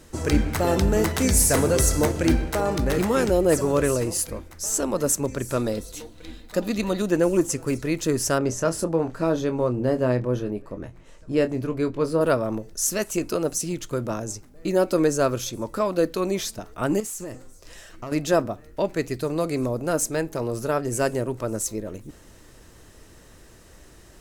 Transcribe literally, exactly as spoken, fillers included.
Pri pameti, samo da smo pri pameti. I moja nana je govorila isto, samo da smo pri pameti. Kad vidimo ljude na ulici koji pričaju sami sa sobom, kažemo ne daj Bože nikome. Jedni druge upozoravamo, sve ti je to na psihičkoj bazi. I na tome završimo, kao da je to ništa, a ne sve. Ali džaba, opet je to mnogima od nas mentalno zdravlje zadnja rupa na svirali.